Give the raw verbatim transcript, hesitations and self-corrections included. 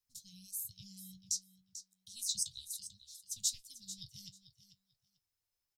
place, and he's just awesome. So check him out at